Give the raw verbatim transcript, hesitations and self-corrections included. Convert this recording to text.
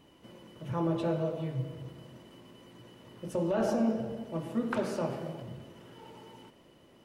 of how much I love you. It's a lesson on fruitful suffering.